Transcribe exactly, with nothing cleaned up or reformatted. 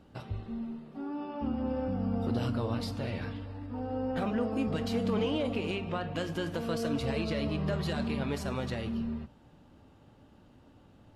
खुदा का वास्ता है यार, हम लोग कोई बच्चे तो नहीं है कि एक बात दस दस दफा समझाई जाएगी तब जाके हमें समझ आएगी।